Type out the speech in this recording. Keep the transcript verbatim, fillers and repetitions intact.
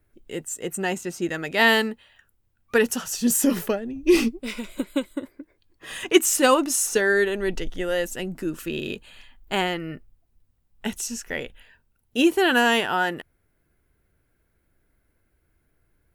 it's it's nice to see them again, but it's also just so funny. It's so absurd and ridiculous and goofy, and it's just great. Ethan and I on